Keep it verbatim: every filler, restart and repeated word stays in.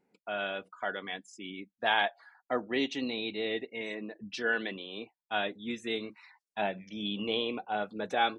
of cartomancy that originated in Germany uh, using uh, the name of Madame